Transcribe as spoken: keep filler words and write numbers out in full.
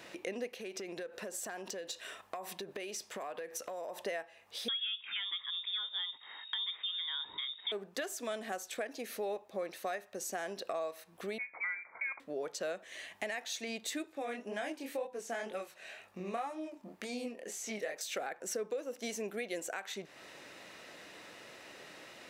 indicating the percentage of the base products or of their. So this one has twenty-four point five percent of green water and actually two point nine four percent of mung bean seed extract. So both of these ingredients actually